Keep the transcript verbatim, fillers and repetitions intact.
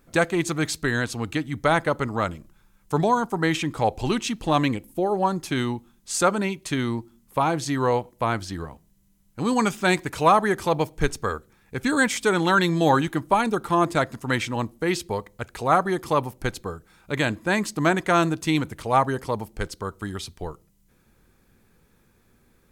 decades of experience and will get you back up and running. For more information, call Palucci Plumbing at four one two, seven eight two, five zero five zero. And we want to thank the Calabria Club of Pittsburgh. If you're interested in learning more, you can find their contact information on Facebook at Calabria Club of Pittsburgh. Again, thanks Domenica and the team at the Calabria Club of Pittsburgh for your support.